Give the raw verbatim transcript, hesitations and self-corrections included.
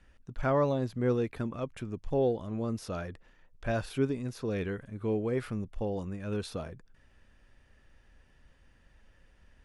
The power lines merely come up to the pole on one side, pass through the insulator, and go away from the pole on the other side.